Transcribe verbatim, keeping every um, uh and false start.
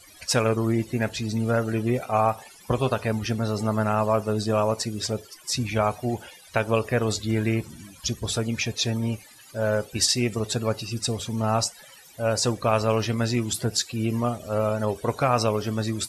akcelerují ty nepříznivé vlivy a proto také můžeme zaznamenávat ve vzdělávacích výsledcích žáků tak velké rozdíly. Při posledním šetření P I S A v roce dva tisíce osmnáct se ukázalo, že mezi ústeckým, nebo prokázalo, že mezi